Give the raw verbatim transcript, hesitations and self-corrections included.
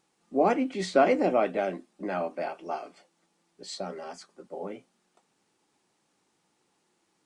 "Why did you say that I don't know about love?" the sun asked the boy.